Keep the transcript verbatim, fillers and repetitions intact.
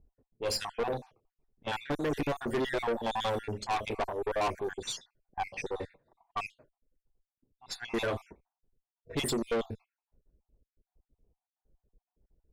Yes, I will. Yeah, I'm making another video on talking about rockers, actually. Um, this video, piece of wood.